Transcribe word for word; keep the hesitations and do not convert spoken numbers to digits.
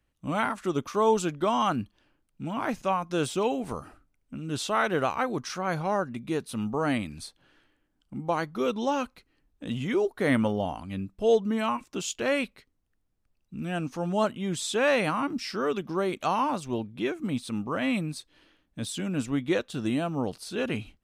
After the crows had gone, I thought this over and decided I would try hard to get some brains. By good luck, you came along and pulled me off the stake. And from what you say, I'm sure the Great Oz will give me some brains as soon as we get to the Emerald City.